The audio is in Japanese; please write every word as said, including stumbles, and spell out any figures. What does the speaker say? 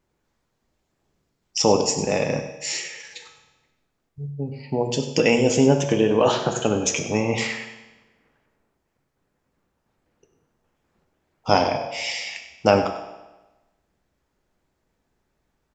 そうですね。もうちょっと円安になってくれれば助かるんですけどね。はい。なんか、